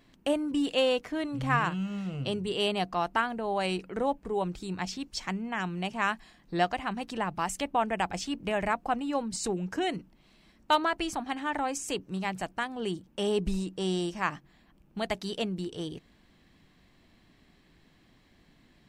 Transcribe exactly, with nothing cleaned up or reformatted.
เอ็น บี เอ ขึ้นค่ะ เอ็น บี เอ เนี่ยก่อตั้งโดยรวบรวมทีมอาชีพชั้นนำนะคะแล้วก็ทำให้กีฬาบาสเกตบอลระดับอาชีพได้รับความนิยมสูงขึ้นต่อมาปีสองพันห้าร้อยสิบมีการจัดตั้งลีก เอ บี เอ ค่ะเมื่อตะกี้ เอ็น บี เอ